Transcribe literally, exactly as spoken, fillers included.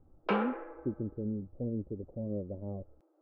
He continued, pointing to the corner of the house.